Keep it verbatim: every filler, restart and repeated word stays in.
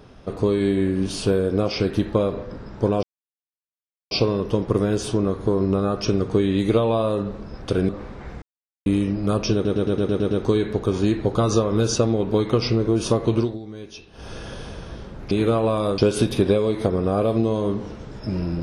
Na koji se naša ekipa ponašala na tom prvenstvu, na način na koji je igrala, i način na koji je pokazala ne samo odbojkašu, nego i svako drugo umeće. Igrala čestitke devojkama, naravno.